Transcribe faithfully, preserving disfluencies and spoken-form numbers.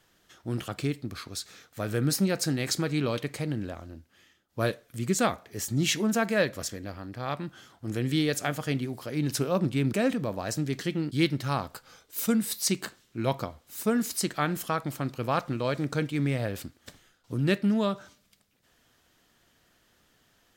und Raketenbeschuss. Weil wir müssen ja zunächst mal die Leute kennenlernen. Weil, wie gesagt, ist nicht unser Geld, was wir in der Hand haben. Und wenn wir jetzt einfach in die Ukraine zu irgendjemandem Geld überweisen, wir kriegen jeden Tag fünfzig locker, fünfzig Anfragen von privaten Leuten, könnt ihr mir helfen? Und nicht nur,